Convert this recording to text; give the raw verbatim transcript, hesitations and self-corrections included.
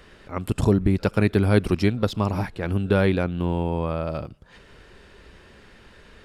عم تدخل بتقنية الهيدروجين، بس ما راح أحكي عن هونداي لأنه